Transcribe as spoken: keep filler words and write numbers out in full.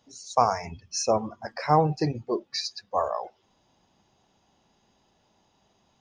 Find some accounting books to borrow.